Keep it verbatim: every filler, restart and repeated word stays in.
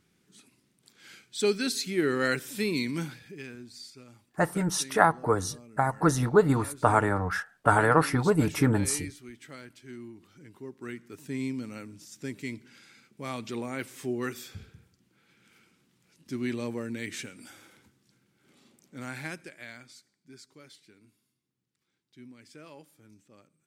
Athim tettɛakkaz, aɛekkaz yugi ad iwet Tehriruc, Tehriruc yugi ad yečč imensi. Wow, July fourth, do we love our nation? And I had to ask this question to myself and thought,